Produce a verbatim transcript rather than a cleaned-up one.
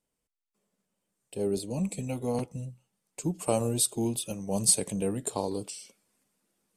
There is one kindergarten, two primary schools and one secondary college.